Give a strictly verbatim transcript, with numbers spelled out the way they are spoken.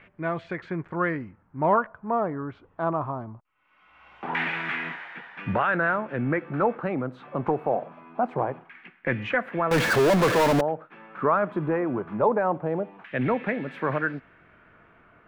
Now six and three. Mark Myers, Anaheim. Buy now and make no payments until fall. That's right. At Jeff Wiley's Columbus Auto Mall, drive today with no down payment and no payments for one hundred